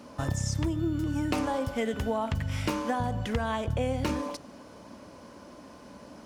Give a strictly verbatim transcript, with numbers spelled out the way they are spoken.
I'd swing you light-headed walk the dry air